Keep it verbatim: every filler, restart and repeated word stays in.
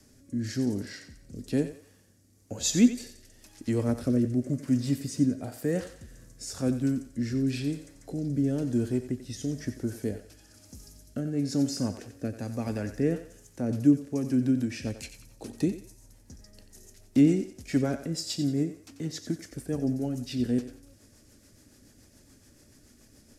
jauge. Okay? Ensuite, il y aura un travail beaucoup plus difficile à faire, ce sera de jauger combien de répétitions tu peux faire. Un exemple simple, tu as ta barre d'haltère, tu as deux poids de deux de chaque côté et tu vas estimer est-ce que tu peux faire au moins dix reps.